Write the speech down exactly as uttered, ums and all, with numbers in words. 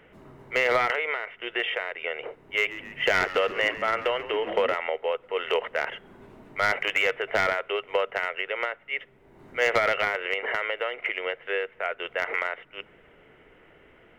محورهای مسدود شهریانی: یک، شهداد نهبندان. دو، خرم‌آباد پل دختر. محدودیت تردد با تغییر مسیر: محور قزوین همدان کیلومتر صد و ده مسدود